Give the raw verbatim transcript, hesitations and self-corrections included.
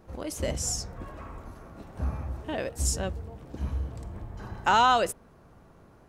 What is this? Oh, it's a... Oh, it's...